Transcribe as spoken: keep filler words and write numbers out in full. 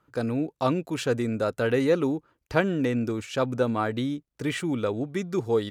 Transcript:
ಕನು ಅಂಕುಶದಿಂದ ತಡೆಯಲು ಠಣ್ಣೆಂದು ಶಬ್ದಮಾಡಿ ತ್ರಿಶೂಲವು ಬಿದ್ದು ಹೋಯಿತು.